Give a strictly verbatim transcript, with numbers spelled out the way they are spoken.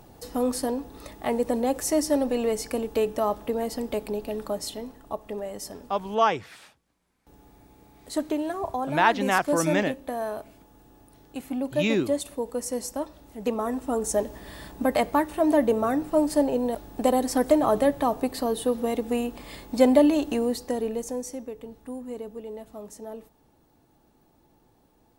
function, and in the next session we will basically take the optimization technique and constraint optimization of life. So till now all imagine that for a minute. It, uh, if you look at you. it, just focuses the demand function, but apart from the demand function, in uh, there are certain other topics also where we generally use the relationship between two variable in a functional